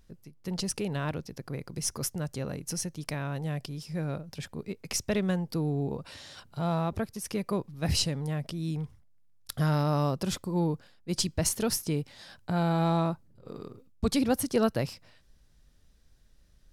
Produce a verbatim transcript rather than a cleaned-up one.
ten český národ je takový jakoby zkostnatělej, co se týká nějakých uh, trošku i experimentů, uh, prakticky jako ve všem nějaký uh, trošku větší pestrosti. Uh, po těch dvaceti letech